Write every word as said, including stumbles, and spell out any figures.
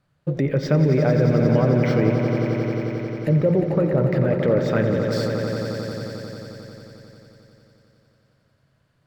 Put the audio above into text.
the assembly item on the model tree and double-click on Connector Assignments.